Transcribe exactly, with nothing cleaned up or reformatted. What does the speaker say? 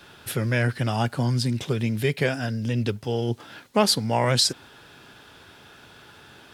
For American icons, including Vicar and Linda Bull, Russell Morris